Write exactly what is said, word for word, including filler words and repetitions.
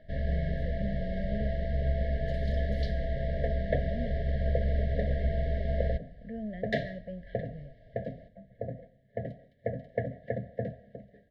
เรื่องนั้นกลายเป็นข่าวใหญ่